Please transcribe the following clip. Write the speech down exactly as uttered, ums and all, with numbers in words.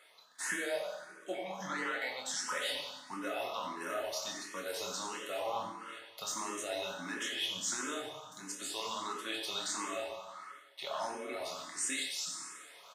für, um über Übergänge zu sprechen. Unter anderem, ja, es geht bei der Sensorik darum, dass man seine menschlichen Sinne, insbesondere natürlich zunächst einmal die Augen, also das Gesicht,